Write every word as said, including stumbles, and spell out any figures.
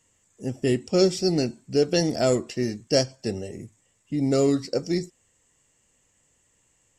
If a person is living out his destiny, he knows everything